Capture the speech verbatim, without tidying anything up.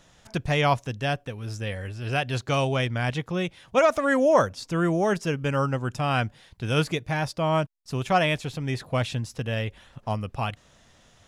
To pay off the debt that was there? Does that just go away magically? What about the rewards? The rewards that have been earned over time, do those get passed on? So we'll try to answer some of these questions today on the podcast.